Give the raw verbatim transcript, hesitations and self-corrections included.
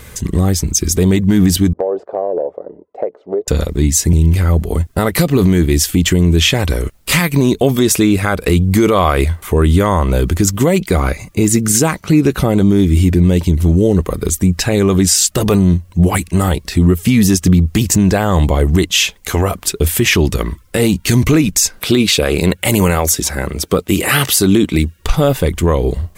licenses. They made movies with Boris Karloff and Tex Ritter, the singing cowboy, and a couple of movies featuring The Shadow. Cagney obviously had a good eye for a yarn, though, because Great Guy is exactly the kind of movie he'd been making for Warner Brothers, the tale of his stubborn white knight who refuses to be beaten down by rich, corrupt officialdom. A complete cliche in anyone else's hands, but the absolutely perfect role